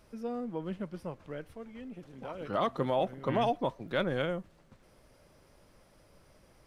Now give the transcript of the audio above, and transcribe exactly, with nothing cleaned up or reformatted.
Wollen wir nicht noch bis nach Bradford gehen? Ich hätte ihn da ja, können wir auch, können wir auch machen. Gerne, ja, ja.